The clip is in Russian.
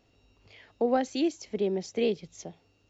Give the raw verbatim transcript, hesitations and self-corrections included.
у вас есть время встретиться